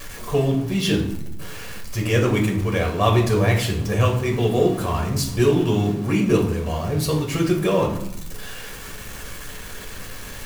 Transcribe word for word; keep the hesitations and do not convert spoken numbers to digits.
called Vision. Together we can put our love into action to help people of all kinds build or rebuild their lives on the truth of God.